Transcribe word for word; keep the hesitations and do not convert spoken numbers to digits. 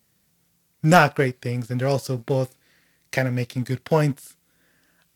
not great things, and they're also both kind of making good points.